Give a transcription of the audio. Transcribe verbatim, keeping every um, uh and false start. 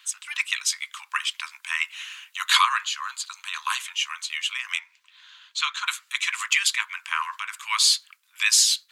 It's ridiculous. A corporation doesn't pay your car insurance, it doesn't pay your life insurance usually. I mean, so it could have it could have reduced government power, but of course this